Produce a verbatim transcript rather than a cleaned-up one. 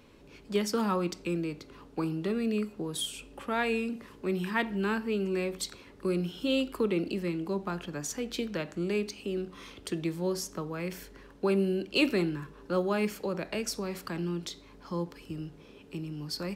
Just saw how it ended. When Dominic was crying, when he had nothing left, when he couldn't even go back to the side chick that led him to divorce the wife, when even the wife or the ex-wife cannot help him anymore. So I